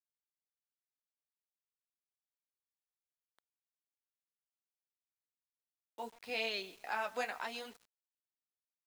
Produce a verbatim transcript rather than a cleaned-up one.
Ok, ah, bueno, hay un